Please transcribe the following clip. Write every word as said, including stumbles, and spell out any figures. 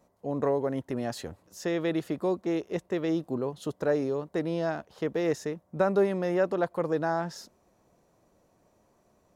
un robo con intimidación. Se verificó que este vehículo sustraído tenía G P S, dando de inmediato las coordenadas